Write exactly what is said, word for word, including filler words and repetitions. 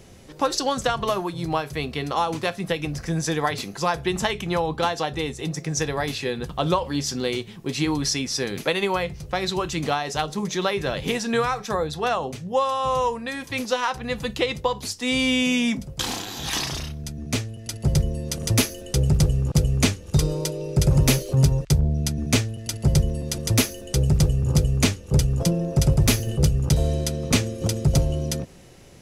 Post the ones down below what you might think, and I will definitely take into consideration, because I've been taking your guys' ideas into consideration a lot recently, which you will see soon. But anyway, thanks for watching, guys. I'll talk to you later. Here's a new outro as well. Whoa, new things are happening for K-Pop Steve.